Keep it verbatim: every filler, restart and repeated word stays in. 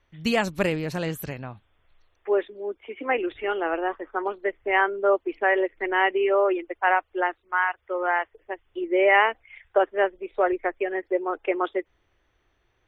días previos al estreno? Pues muchísima ilusión, la verdad. Estamos deseando pisar el escenario y empezar a plasmar todas esas ideas, todas esas visualizaciones de, que hemos hecho